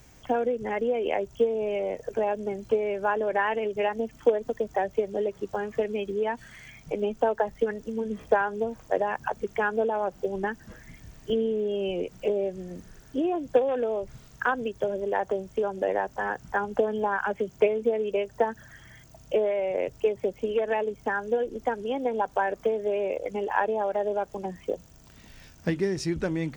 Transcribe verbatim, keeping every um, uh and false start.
extraordinaria y hay que realmente valorar el gran esfuerzo que está haciendo el equipo de enfermería en esta ocasión, inmunizando, ¿verdad? Aplicando la vacuna y eh, y en todos los ámbitos de la atención, ¿verdad? Ta- tanto en la asistencia directa eh, que se sigue realizando y también en la parte de en el área ahora de vacunación. Hay que decir también